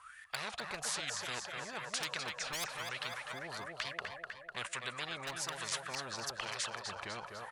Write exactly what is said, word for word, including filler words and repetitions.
I have to concede that you have taken the credit for making fools of people, and for demeaning oneself as far as it's possible to go.